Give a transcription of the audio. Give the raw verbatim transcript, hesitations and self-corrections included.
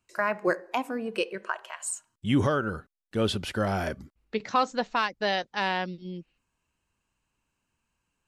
Subscribe wherever you get your podcasts. You heard her. Go subscribe. Because of the fact that um,